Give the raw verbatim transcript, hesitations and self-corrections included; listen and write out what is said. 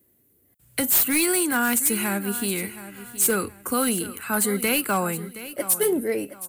It's really nice to have you here. So, Chloe, how's your day going? It's been great.